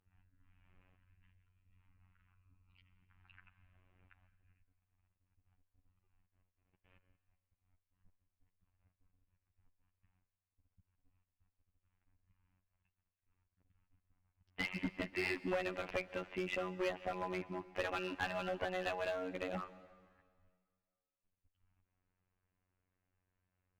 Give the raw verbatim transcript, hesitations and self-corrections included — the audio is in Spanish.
Bueno, perfecto, sí, yo voy a hacer lo mismo, pero con algo no tan elaborado, creo.